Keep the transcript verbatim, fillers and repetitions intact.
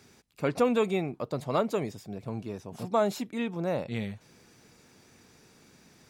결정적인 어떤 전환점이 있었습니다. 경기에서 후반 십일 분에 예.